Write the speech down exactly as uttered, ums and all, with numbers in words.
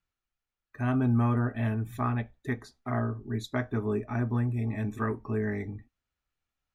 Common motor and phonic tics are respectively eye blinking and throat clearing.